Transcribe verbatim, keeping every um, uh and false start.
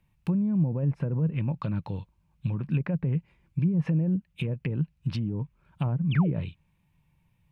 ᱯᱩᱱᱭᱟ ᱢᱳᱵᱟᱭᱤᱞ ᱥᱟᱨᱵᱷᱟᱨ ᱮᱢᱚᱜ ᱠᱟᱱᱟ ᱠᱚ, ᱢᱩᱲᱩᱫ ᱞᱮᱠᱟᱛᱮ B S N L, Airtel, Jio ᱟᱨ ᱵᱷᱤ ᱟᱭ᱾